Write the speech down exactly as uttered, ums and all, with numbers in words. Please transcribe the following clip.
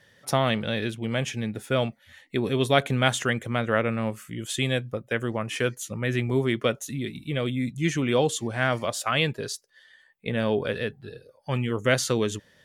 time, as we mentioned in the film, it, it was like in Master and Commander. I don't know if you've seen it, but everyone should. It's an amazing movie. But you, you know, you usually also have a scientist, you know, at, at, on your vessel as well.